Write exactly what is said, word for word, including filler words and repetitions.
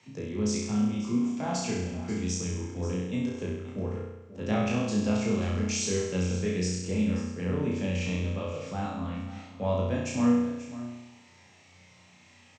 The U S economy grew faster than previously reported in the third quarter. The Dow Jones Industrial Average served as the biggest gainer, barely finishing above the flat line, while the benchmark